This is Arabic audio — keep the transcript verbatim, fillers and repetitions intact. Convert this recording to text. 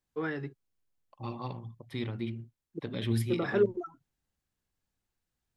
الهواية دي اه اه خطيرة دي، تبقى جوزي تبقى قوي. حلوة.